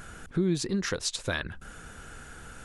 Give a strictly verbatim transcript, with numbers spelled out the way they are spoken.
Whose interest, then?